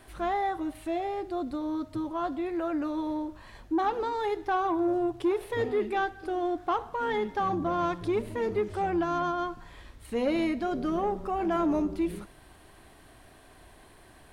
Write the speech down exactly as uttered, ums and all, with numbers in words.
Frère, fais dodo, t'auras du lolo. Maman est en haut qui fait du gâteau. Papa est en bas qui fait du cola. Fais dodo, cola, mon petit frère.